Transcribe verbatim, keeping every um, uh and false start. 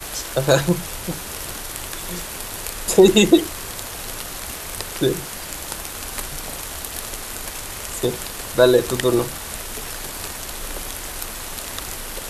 Ajá. Sí. Sí. Sí. Dale, tu turno.